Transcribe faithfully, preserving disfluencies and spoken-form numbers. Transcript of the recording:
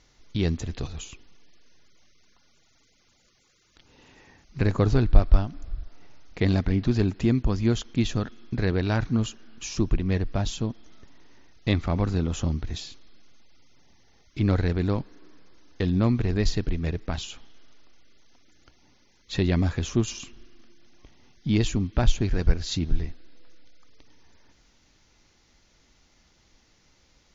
y entre todos. Recordó el Papa que en la plenitud del tiempo Dios quiso revelarnos su primer paso en favor de los hombres y nos reveló el nombre de ese primer paso. Se llama Jesús y es un paso irreversible.